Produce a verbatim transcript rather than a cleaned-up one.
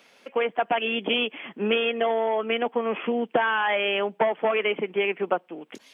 Questa Parigi meno, meno conosciuta e un po' fuori dai sentieri più battuti.